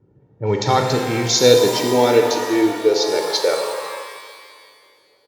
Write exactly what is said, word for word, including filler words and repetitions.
And we talked to you, you said that you wanted to do this next step.